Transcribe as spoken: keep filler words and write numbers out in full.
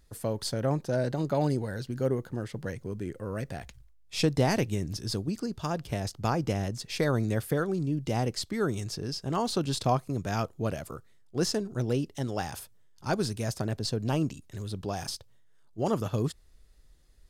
folks, so don't uh, don't go anywhere as we go to a commercial break. We'll be right back. Shadadigans is a weekly podcast by dads sharing their fairly new dad experiences and also just talking about whatever. Listen, relate, and laugh. I was a guest on episode ninety, and it was a blast. One of the hosts